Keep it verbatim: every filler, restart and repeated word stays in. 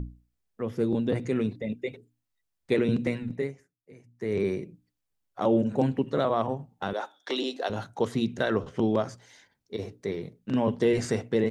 Lo segundo es que lo intentes, que lo intentes, este, aún con tu trabajo, hagas clic, hagas cositas, lo subas, este, no te desesperes